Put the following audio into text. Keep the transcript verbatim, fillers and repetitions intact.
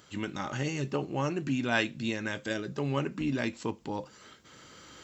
argument now, hey, I don't want to be like the N F L. I don't want to be like football.